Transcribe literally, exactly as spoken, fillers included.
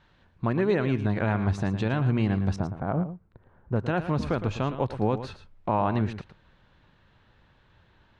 Majd nővérem írnak rám Messengeren, hogy miért nem veszem fel, de a telefon az folyamatosan ott volt a nem is